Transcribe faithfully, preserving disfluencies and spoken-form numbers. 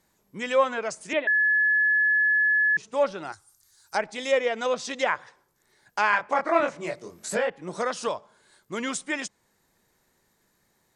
Миллионы расстреляны, уничтожено, артиллерия на лошадях, а патронов нету. Представляете? Ну хорошо, но не успели...